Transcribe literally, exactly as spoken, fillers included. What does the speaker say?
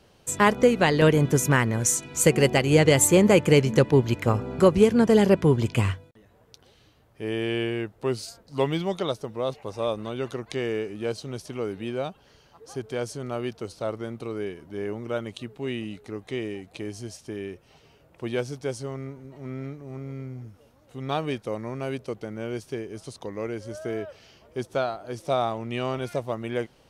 Arte y valor en tus manos. Secretaría de Hacienda y Crédito Público. Gobierno de la República. Eh, pues lo mismo que las temporadas pasadas, ¿no? Yo creo que ya es un estilo de vida. Se te hace un hábito estar dentro de, de un gran equipo y creo que, que es este, pues ya se te hace un, un, un, un hábito, ¿no? Un hábito tener este, estos colores, este, esta, esta unión, esta familia.